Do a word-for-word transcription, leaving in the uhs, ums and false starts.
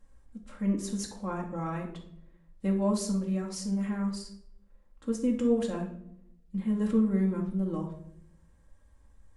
The prince was quite right. There was somebody else in the house. It was their daughter, in her little room up in the loft.